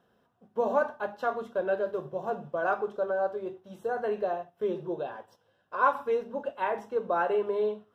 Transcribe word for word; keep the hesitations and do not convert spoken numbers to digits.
बहुत अच्छा कुछ करना चाहते हो, बहुत बड़ा कुछ करना चाहते हो, ये तीसरा तरीका है फेसबुक एड्स। आप फेसबुक एड्स के बारे में